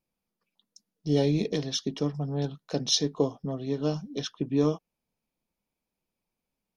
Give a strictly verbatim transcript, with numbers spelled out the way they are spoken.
De ahí el escritor Manuel Canseco Noriega escribió